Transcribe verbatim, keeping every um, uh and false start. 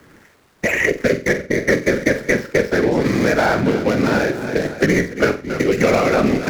que, que, que, que, que, que según era muy buena este, actriz, pero digo, yo la verdad nunca